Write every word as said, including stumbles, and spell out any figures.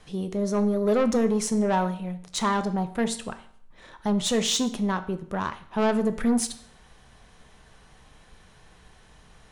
There's only a little dirty Cinderella here, the child of my first wife. I am sure she cannot be the bride. However, the prince